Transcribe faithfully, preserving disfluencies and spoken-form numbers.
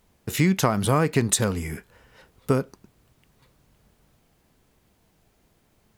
A few times I can tell you, but